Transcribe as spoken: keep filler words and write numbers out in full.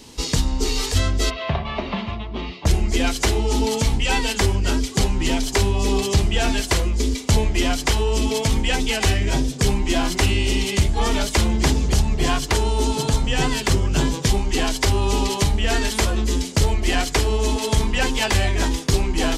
Cumbia, cumbia de luna, cumbia, cumbia de sol, cumbia, cumbia que alegra, cumbia mi corazón. Cumbia, cumbia de luna, cumbia, cumbia de sol, cumbia, cumbia que alegra, cumbia